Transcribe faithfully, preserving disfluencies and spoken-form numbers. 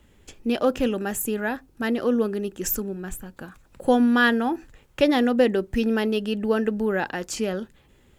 ne okelo masira mane oluong ni Kisumu Massacre. Kuom mano, Kenya nobedo piny ma nigi duond bura achiel